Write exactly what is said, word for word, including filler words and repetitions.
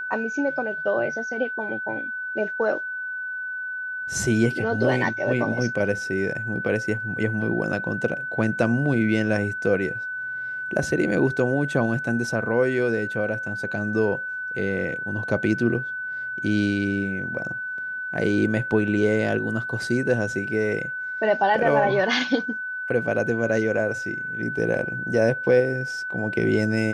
a mí sí me conectó esa serie como con el juego. Sí, es que es No tuve nada muy, que ver muy, con muy eso. parecida, es muy parecida es muy- y es muy buena, contra, cuenta muy bien las historias. La serie me gustó mucho, aún está en desarrollo, de hecho ahora están sacando eh, unos capítulos y bueno, ahí me spoileé algunas cositas, así que, Prepárate para pero llorar. prepárate para llorar, sí, literal. Ya después como que viene